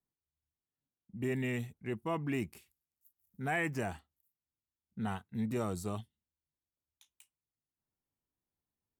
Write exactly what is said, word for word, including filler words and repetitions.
Benin Republic, Niger, na ndị ọzọ.